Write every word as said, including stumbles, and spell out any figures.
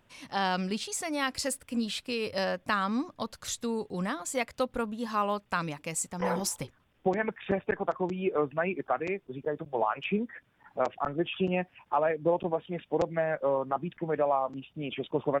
Um, liší se nějak křest knížky uh, tam od křtu u nás? Jak to probíhalo tam? Jaké si tam měl hosty? Pojem křest jako takový uh, znají i tady, říkají tomu launching uh, v angličtině, ale bylo to vlastně podobné, uh, nabídku mi dala místní československá